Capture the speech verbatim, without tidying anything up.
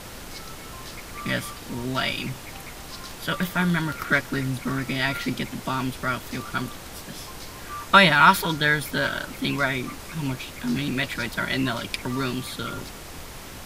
Just lame. So if I remember correctly, this is where we can actually get the bombs for outfield complexes. Oh yeah, also there's the thing right how much how many Metroids are in the like a room, so